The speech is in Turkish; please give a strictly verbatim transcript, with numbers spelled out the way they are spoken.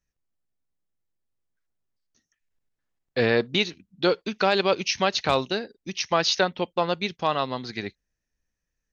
Ee, bir dö- galiba üç maç kaldı. Üç maçtan toplamda bir puan almamız gerek.